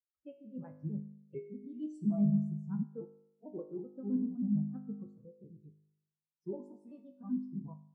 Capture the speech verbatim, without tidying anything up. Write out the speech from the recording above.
的にはジエ、エクビリス -さん とほぼ同等のものが確保されている。操作性に関しても